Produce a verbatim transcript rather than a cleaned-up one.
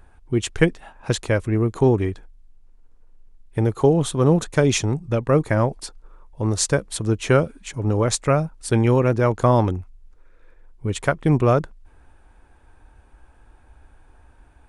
which Pitt has carefully recorded. In the course of an altercation that broke out on the steps of the church of Nuestra Senora del Carmen, which Captain Blood